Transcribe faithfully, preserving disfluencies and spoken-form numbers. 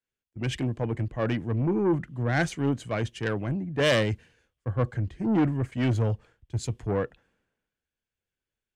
The Michigan Republican Party removed grassroots Vice Chair Wendy Day for her continued refusal to support